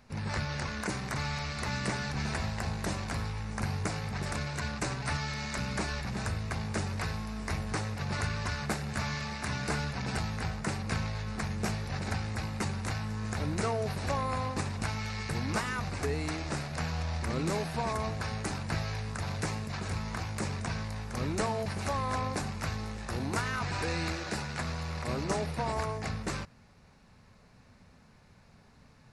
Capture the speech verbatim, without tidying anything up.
No fun, my babe. No fun. No fun, my babe. No fun.